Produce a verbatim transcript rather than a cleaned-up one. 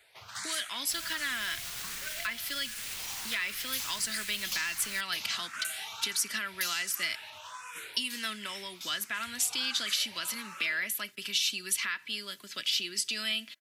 Well, it also kind of, I feel like, yeah, I feel like also her being a bad singer, like, helped Gypsy kind of realize that even though Nola was bad on the stage, like, she wasn't embarrassed, like, because she was happy, like, with what she was doing.